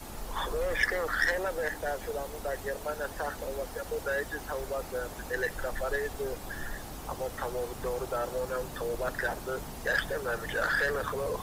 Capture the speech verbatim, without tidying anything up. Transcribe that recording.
יש חיל המחקר שלנו בגרמניה סخت آورده بود ایج صحبت الکترافرید اما تمام دور درمان هم صحبت کرده گشتم نمیشه خیلی خوب